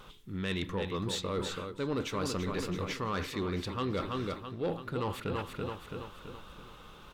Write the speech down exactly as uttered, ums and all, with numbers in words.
many problems, so they want to try something different. They try fueling to hunger. Hunger. What can often, often, often, often